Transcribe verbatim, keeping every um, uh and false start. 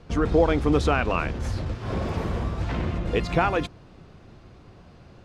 Reporting from the sidelines. It's college